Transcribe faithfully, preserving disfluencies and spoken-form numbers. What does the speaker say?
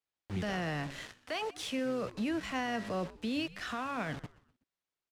네. Thank you. You have a big heart.